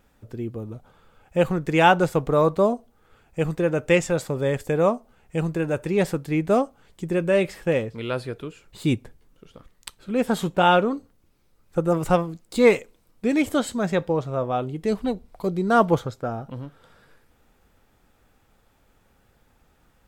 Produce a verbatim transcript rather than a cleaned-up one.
τρίποντα. Έχουν τριάντα στο πρώτο, έχουν τριάντα τέσσερα στο δεύτερο, έχουν τριάντα τρία στο τρίτο και τριάντα έξι χθες. Μιλάς για τους Heat. Σωστά. Σου λέει θα σουτάρουν θα τα, θα, και δεν έχει τόσο σημασία πόσα θα βάλουν γιατί έχουν κοντινά ποσοστά. Mm-hmm.